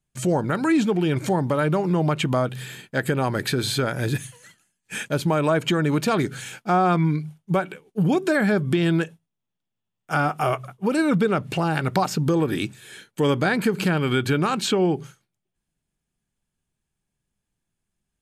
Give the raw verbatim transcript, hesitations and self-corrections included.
informed. I'm reasonably informed, but I don't know much about economics, as uh, as, as my life journey would tell you. Um, but would there have been uh, uh, would it have been a plan, a possibility for the Bank of Canada to not so